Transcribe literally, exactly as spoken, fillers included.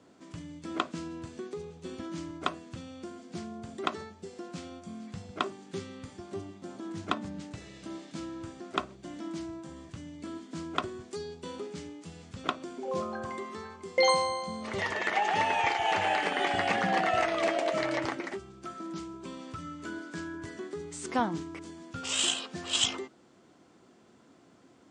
Skunk.